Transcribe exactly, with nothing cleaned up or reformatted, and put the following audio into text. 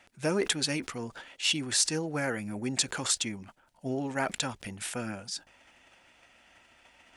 Though it was April, she was still wearing a winter costume, all wrapped up in furs.